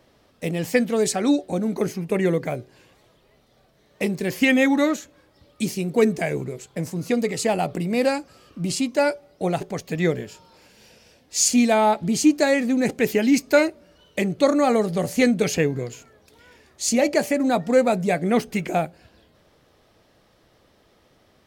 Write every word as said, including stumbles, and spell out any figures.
en el centro de salud o en un consultorio local. Entre cien euros y cincuenta euros, en función de que sea la primera visita o las posteriores. Si la visita es de un especialista, en torno a los doscientos euros. Si hay que hacer una prueba diagnóstica